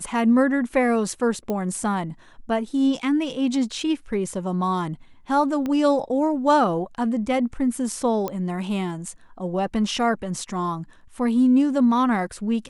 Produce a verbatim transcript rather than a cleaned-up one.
had murdered Pharaoh's firstborn son, but he and the aged chief priests of Ammon held the weal or woe of the dead prince's soul in their hands, a weapon sharp and strong, for he knew the monarch's weak